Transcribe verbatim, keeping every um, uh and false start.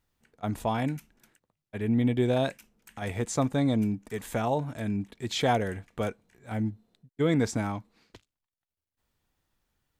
I'm fine. I didn't mean to do that. I hit something and it fell and it shattered, but I'm doing this now.